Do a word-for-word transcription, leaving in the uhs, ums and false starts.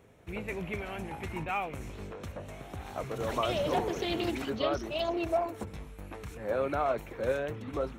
He said go give me one hundred fifty dollars. I put it on my hey, is that the same dude you just scammed me, bro? Hell nah, cuz. You must